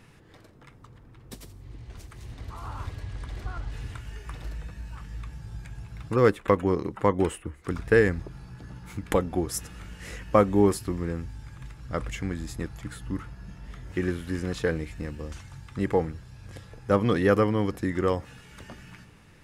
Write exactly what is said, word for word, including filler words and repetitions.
Давайте по, го по ГОСТу полетаем. По ГОСТу. По ГОСТу, блин. А почему здесь нет текстур? Или тут изначально их не было? Не помню. Давно, я давно в это играл.